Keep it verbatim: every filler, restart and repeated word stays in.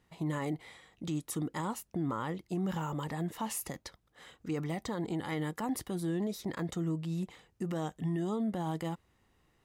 hinein, die zum ersten Mal im Ramadan fastet. Wir blättern in einer ganz persönlichen Anthologie über Nürnberger